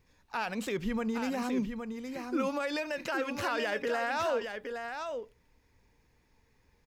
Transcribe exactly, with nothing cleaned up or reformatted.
อ่านหนังสือพิมพ์วันนี้หรือยังพิมพ์วันนี้หรือยังรู้ไหมเรื่องนั้นกลายเป็นข่าวใหญ่ไปแล้วข่าวใหญ่ไปแล้ว